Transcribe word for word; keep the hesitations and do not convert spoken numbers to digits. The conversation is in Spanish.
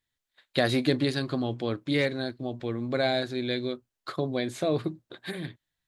Que así que empiezan como por pierna, como por un brazo y luego como en Saw.